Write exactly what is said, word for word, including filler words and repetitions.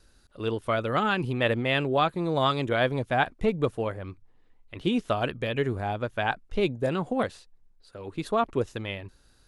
A little farther on, he met a man walking along and driving a fat pig before him, and he thought it better to have a fat pig than a horse, so he swapped with the man.